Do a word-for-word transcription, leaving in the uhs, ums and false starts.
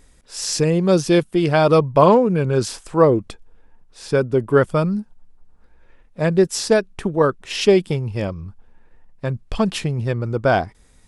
"Same as if he had a bone in his throat," said the Gryphon. And it set to work shaking him and punching him in the back.